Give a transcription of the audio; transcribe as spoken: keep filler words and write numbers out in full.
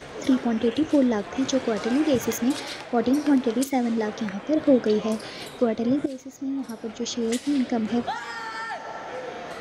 Three point eighty four lakh थी, जो quarterly basis में fourteen point eighty seven lakh यहाँ पर हो गई है। क्वार्टरली बेसिस में यहाँ पर जो शेयर की इनकम है